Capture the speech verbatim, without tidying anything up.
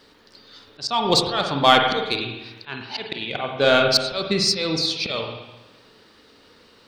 The song was performed by Pookie and Hippie of the Soapy Sales Show.